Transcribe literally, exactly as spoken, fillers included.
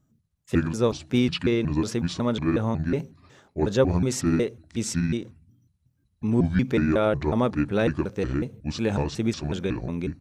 Figures of speech के intro से भी समझ गए होंगे। और जब हम इसे किसी मूवी पे या ड्रामा पे अप्लाई करते हैं उस लिहाज से भी समझ गए होंगे।